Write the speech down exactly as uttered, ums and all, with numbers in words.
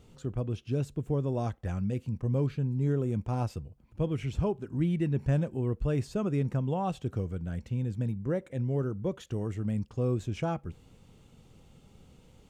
Books were published just before the lockdown, making promotion nearly impossible. Publishers hope that Read Independent will replace some of the income lost to COVID nineteen as many brick and mortar bookstores remain closed to shoppers.